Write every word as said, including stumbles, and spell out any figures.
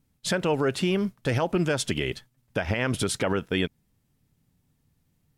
sent over a team to help investigate. The Hams discovered that the